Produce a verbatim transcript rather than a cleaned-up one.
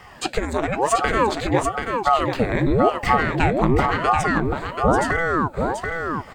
시키는 소리는 시키는 시키는 시키는 이렇게 반복을 해서